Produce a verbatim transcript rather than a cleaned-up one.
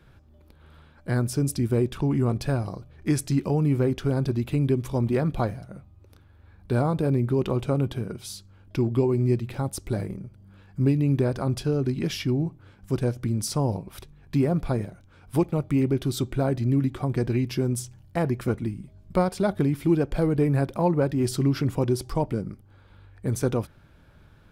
And since the way through Yuan-Tel is the only way to enter the kingdom from the Empire, there aren't any good alternatives to going near the Cat's Plane, meaning that until the issue would have been solved, the Empire would not be able to supply the newly conquered regions adequately. But luckily Fluda Paradane had already a solution for this problem. Instead of